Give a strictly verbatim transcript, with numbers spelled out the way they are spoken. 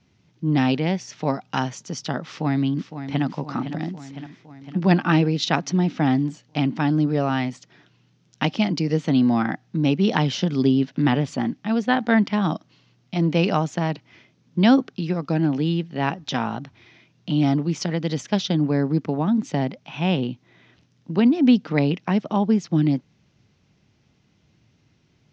nidus for us to start forming, forming Pinnacle forming, Conference. Forming, forming, forming. When I reached out to my friends and finally realized I can't do this anymore, maybe I should leave medicine. I was that burnt out. And they all said, nope, you're going to leave that job. And we started the discussion where Rupa Wong said, hey, wouldn't it be great? I've always wanted